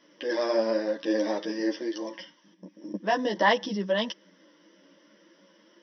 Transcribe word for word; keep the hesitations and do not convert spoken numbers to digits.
Det har det har D F ikke holdt. Hvad med dig, Gitte? Hvordan